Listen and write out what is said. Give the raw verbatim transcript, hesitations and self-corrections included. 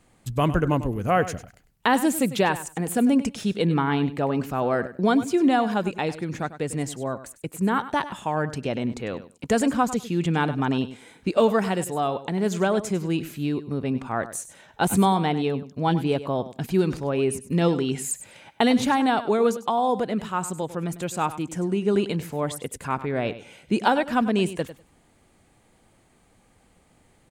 bumper to bumper with our truck. As a suggest, and it's something to keep in mind going forward, once you know how the ice cream truck business works, it's not that hard to get into. It doesn't cost a huge amount of money, the overhead is low, and it has relatively few moving parts. A small menu, one vehicle, a few employees, no lease. And in China, where it was all but impossible for Mister Softee to legally enforce its copyright, the other companies that